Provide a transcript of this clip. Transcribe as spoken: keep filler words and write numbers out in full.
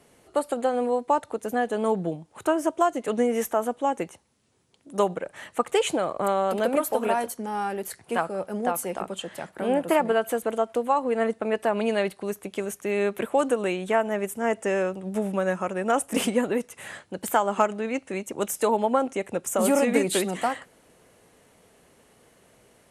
Просто в даному випадку, це, знаєте, наобум. Хтось заплатить, один зі ста заплатить. Добре. Фактично, тобто на мій просто погляд... грають на людських так, емоціях так, так. і почуттях. Не розумію? Треба на це звертати увагу. І навіть пам'ятаю, мені навіть колись такі листи приходили, і я навіть, знаєте, був в мене гарний настрій, я навіть написала гарну відповідь. От з цього моменту, як написала цю відповідь. Юридично, так?